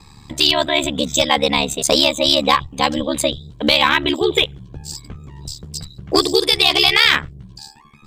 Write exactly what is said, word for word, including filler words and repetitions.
चाहिए हो तो ऐसे घिस चला देना ऐसे। सही है सही है, जा जा बिल्कुल सही। अबे हाँ बिल्कुल सही, कूद कूद के देख लेना।